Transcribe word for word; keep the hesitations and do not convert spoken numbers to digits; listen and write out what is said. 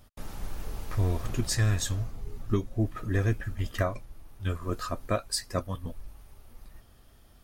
Pour toutes ces raisons, le groupe Les Républicains ne votera pas cet amendement.